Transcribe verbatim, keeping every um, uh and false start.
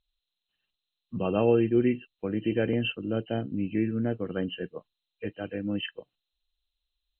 Badago dirurik politikarien soldata milioidunak ordaintzeko, eta lemoizko.